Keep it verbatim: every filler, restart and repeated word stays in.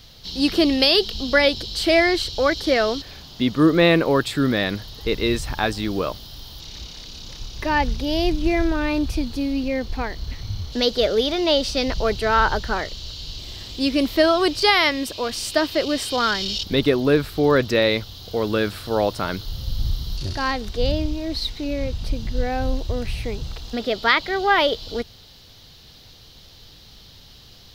You can make, break, cherish, or kill. Be brute man or true man, it is as you will. God gave your mind to do your part. Make it lead a nation or draw a cart. You can fill it with gems or stuff it with slime. Make it live for a day or live for all time. God gave your spirit to grow or shrink. Make it black or white with